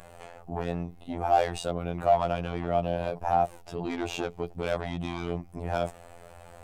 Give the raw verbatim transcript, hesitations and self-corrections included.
when you hire someone in common, I know you're on a path to leadership with whatever you do. You have